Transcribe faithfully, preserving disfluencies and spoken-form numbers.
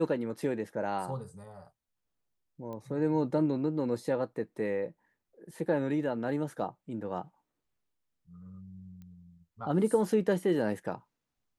とかにも強いですから、そうですね。もうそれでもうどんどんどんどんのし上がってって、世界のリーダーになりますか、インドが。うーん。まあ、アメリカも衰退してるじゃないですか。